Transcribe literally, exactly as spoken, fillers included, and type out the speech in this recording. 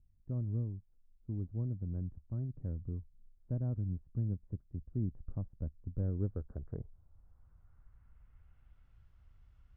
John Rose, who was one of the men to find Caribou, set out in the spring of sixty-three to prospect the Bear River country.